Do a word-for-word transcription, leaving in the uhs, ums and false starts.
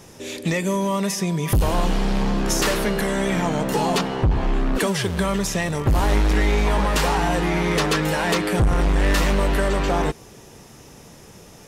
Nigga wanna see me fall. Stephen Curry, how I ball. Gosha garments and a white three on my body. I'm an icon, man. And my girl about it.